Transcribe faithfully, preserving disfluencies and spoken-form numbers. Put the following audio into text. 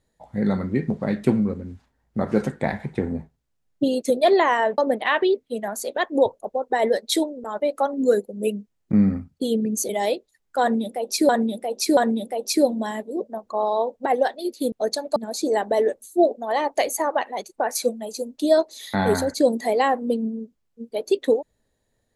hay là mình viết một cái chung rồi mình nộp cho tất cả các trường nhỉ? Thì thứ nhất là Common App ý, thì nó sẽ bắt buộc có một bài luận chung nói về con người của mình, Ừ. thì mình sẽ đấy. Còn những cái trường những cái trường những cái trường mà ví dụ nó có bài luận ý, thì ở trong nó chỉ là bài luận phụ, nó là tại sao bạn lại thích vào trường này trường kia, để cho À, trường thấy là mình cái thích thú.